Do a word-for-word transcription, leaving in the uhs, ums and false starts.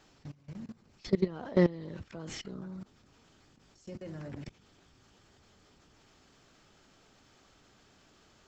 Sería eh, fracción siete novena.